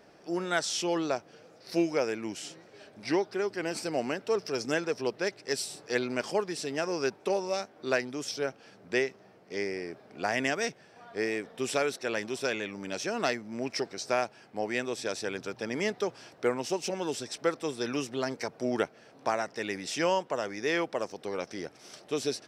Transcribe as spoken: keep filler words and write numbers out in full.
una sola fuga de luz. Yo creo que en este momento el Fresnel de Flotec es el mejor diseñado de toda la industria de eh, la N A B. Eh, tú sabes que la industria de la iluminación hay mucho que está moviéndose hacia el entretenimiento, pero nosotros somos los expertos de luz blanca pura para televisión, para video, para fotografía. Entonces,